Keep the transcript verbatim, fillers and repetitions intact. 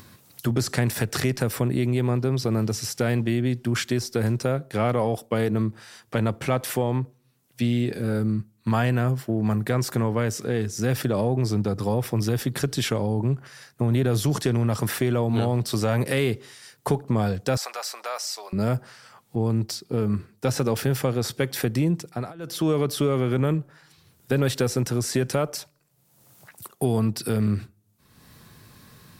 Du bist kein Vertreter von irgendjemandem, sondern das ist dein Baby. Du stehst dahinter. Gerade auch bei einem, bei einer Plattform wie ähm, meiner, wo man ganz genau weiß, ey, sehr viele Augen sind da drauf und sehr viel kritische Augen. Und jeder sucht ja nur nach einem Fehler, um ja. morgen zu sagen, ey, guckt mal, das und das und das, so, ne? Und ähm, das hat auf jeden Fall Respekt verdient an alle Zuhörer, Zuhörerinnen, wenn euch das interessiert hat. Und ähm,